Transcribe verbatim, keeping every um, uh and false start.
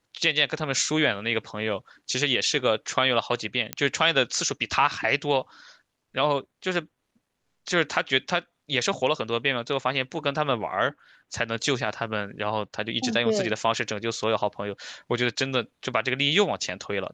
渐渐跟他们疏远的那个朋友，其实也是个穿越了好几遍，就是穿越的次数比他还多。然后就是就是他觉他也是活了很多遍嘛，最后发现不跟他们玩才能救下他们，然后他就一直在用自己的方式拯救所有好朋友。我觉得真的就把这个利益又往前推了。